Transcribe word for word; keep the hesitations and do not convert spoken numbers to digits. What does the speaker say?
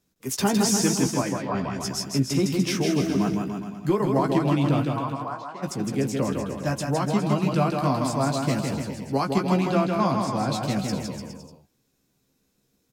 It's time to simplify your finances and take control of your money. Go to rocket money dot com cancel to get started. That's rocket money dot com slash cancel. rocket money dot com slash cancel.